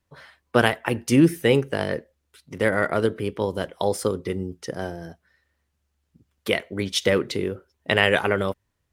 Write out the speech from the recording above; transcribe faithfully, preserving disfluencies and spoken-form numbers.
But I I do think that there are other people that also didn't, uh get reached out to, and I I don't know